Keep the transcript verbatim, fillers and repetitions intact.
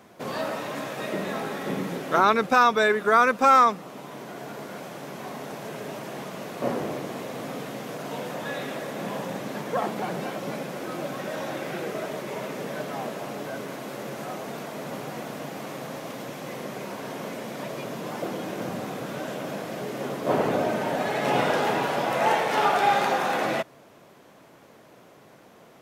Ground and pound, baby. Ground and pound.